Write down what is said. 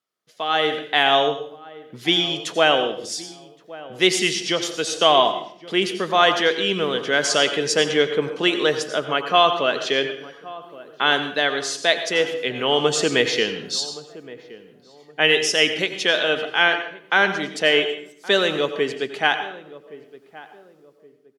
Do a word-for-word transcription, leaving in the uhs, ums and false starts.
five L V twelves. This is just the start. Please provide your email address so I can send you a complete list of my car collection and their respective enormous emissions. And it's a picture of a- Andrew Tate filling up his Bacchus.